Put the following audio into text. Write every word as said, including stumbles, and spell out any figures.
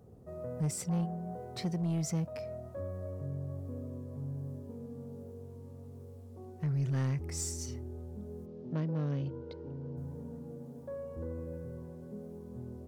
listening to the music and relax my mind.